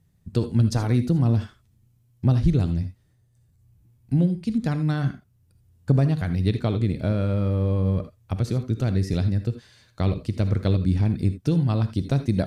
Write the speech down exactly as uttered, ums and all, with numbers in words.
untuk mencari itu malah malah hilang ya. Mungkin karena kebanyakan nih. Jadi kalau gini, eh, apa sih waktu itu ada istilahnya tuh, kalau kita berkelebihan itu malah kita tidak